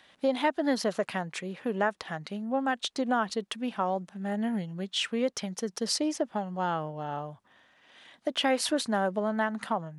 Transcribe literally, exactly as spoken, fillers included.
The inhabitants of the country, who loved hunting, were much delighted to behold the manner in which we attempted to seize upon Wauwau. The chase was noble and uncommon,